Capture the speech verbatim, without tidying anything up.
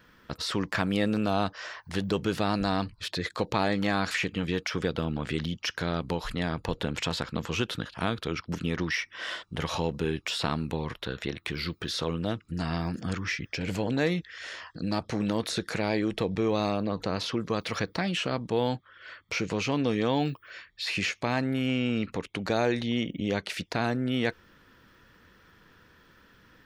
Sól kamienna wydobywana w tych kopalniach w średniowieczu, wiadomo, Wieliczka, Bochnia, potem w czasach nowożytnych, tak, to już głównie Ruś, Drohobycz, Sambor, te wielkie żupy solne na Rusi Czerwonej. Na północy kraju to była, no ta sól była trochę tańsza, bo przywożono ją z Hiszpanii, Portugalii i Akwitanii, jak